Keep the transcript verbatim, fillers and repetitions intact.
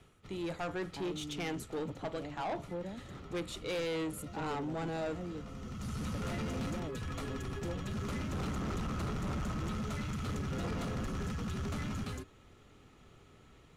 the Harvard T H Chan School of Public Health, which is um, one of